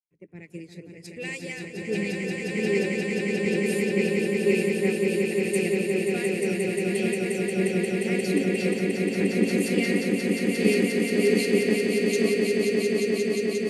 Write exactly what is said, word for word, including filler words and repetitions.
Para que disfrutes playa,